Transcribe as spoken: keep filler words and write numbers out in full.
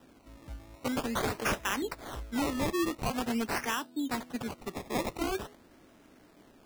unseren Fokus an. Wir würden das aber damit starten, dass du das kurz vorstellst